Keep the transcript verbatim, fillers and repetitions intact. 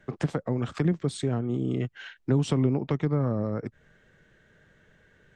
نتفق او نختلف، بس يعني نوصل لنقطة كده